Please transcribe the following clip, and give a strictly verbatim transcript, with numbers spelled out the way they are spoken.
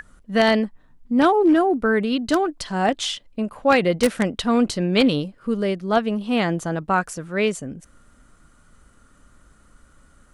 Then, "No, no, Bertie, don't touch," in quite a different tone to Minnie, who laid loving hands on a box of raisins.